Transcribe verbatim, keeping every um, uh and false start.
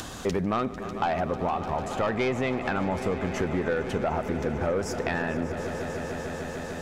David Monk. I have a blog called Stargazing, and I'm also a contributor to the Huffington Post. And